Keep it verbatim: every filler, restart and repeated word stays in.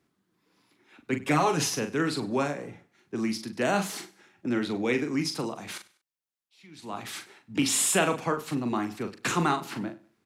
But God has said there is a way that leads to death, and there is a way that leads to life. Choose life. Be set apart from the minefield. Come out from it.